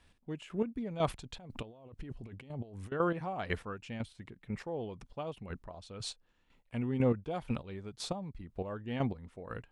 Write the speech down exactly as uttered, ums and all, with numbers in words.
which would be enough to tempt a lot of people to gamble very high for a chance to get control of the plasmoid process, and we know definitely that some people are gambling for it.